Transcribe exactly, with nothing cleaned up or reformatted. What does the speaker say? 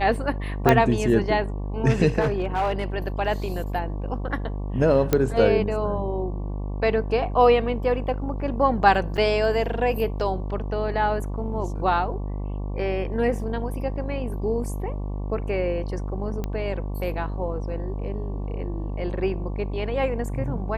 Para mí eso ya veintisiete. es música vieja, bueno, de pronto para ti no tanto. No, pero está bien, está bien. Pero, pero que obviamente ahorita como que el bombardeo de reggaetón por todo lado es como Sí. wow. Eh, no es una música que me disguste, porque de hecho es como súper pegajoso el, el, el, el ritmo que tiene, y hay unos que son buenos.